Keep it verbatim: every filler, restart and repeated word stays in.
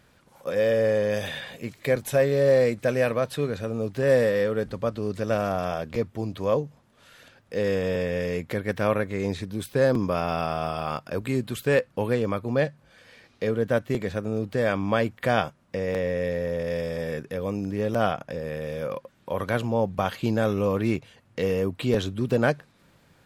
E, ikertzaile italiar batzuk esaten dute eure topatu dutela G puntu hau. E, ikerketa horrek egin zituzten, ba, euki dituzte hogei emakume, euretatik esaten dute hamaika e, egon direla e, orgasmo vaginal hori e, euki ez dutenak,